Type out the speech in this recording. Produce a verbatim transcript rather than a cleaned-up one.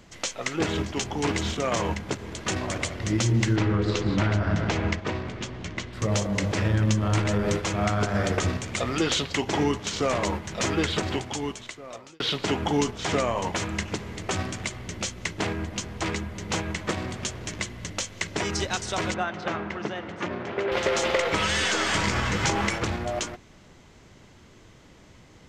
and listen to good sound. A dangerous man from M I five. And listen to good sound. And listen to good sound. Listen to good sound. D J Extravaganza presents.